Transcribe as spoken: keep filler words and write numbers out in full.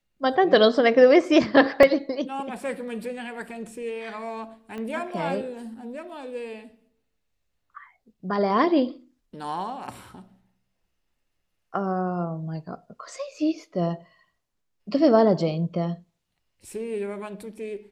Ma tanto non so neanche dove siano quelli No, ma lì. sai come genere vacanziero? Andiamo, Ok. al, andiamo alle... Baleari? No, Oh my God. Cosa esiste? Dove va la gente? sì, dove vanno tutti